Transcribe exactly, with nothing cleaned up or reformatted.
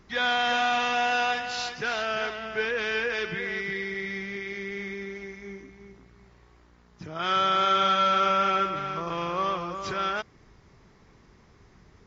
گشتم ببین تنها